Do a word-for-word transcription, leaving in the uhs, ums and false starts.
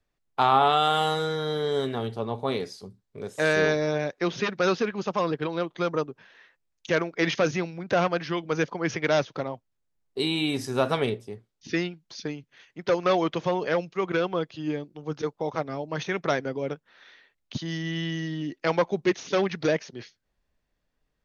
Ah, não, então não conheço. Não assistiu. É, eu sei, mas eu sei do que você tá falando, que eu não lembro, tô lembrando. Que eram, eles faziam muita arma de jogo, mas aí ficou meio sem graça o canal. Isso, exatamente. Sim, sim. Então, não, eu tô falando, é um programa que, eu não vou dizer qual canal, mas tem no Prime agora, que é uma competição de blacksmith.